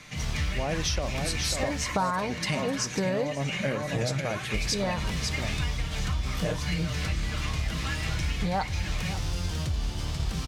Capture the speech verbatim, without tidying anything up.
Why the shot? Why the shot? It's fine. It's good. On Earth has tried to explain. Yeah. Explain. Yep.